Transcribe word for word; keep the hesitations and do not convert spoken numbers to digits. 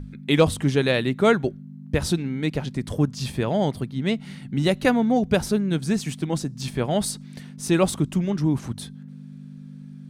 Et lorsque j'allais à l'école, bon, personne ne m'aimait car j'étais trop différent, entre guillemets, mais il n'y a qu'un moment où personne ne faisait justement cette différence, c'est lorsque tout le monde jouait au foot.